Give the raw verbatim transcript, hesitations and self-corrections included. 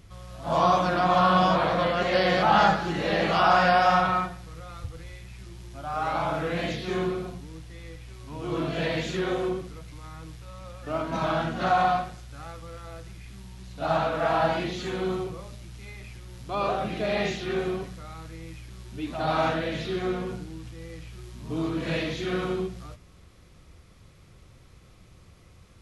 ओम नमो भगवते वासुदेवाय। परावरेषु भूतेषु ब्रह्मांत स्थावरादिषु भौतिकेषु विकारेषु भूतेषु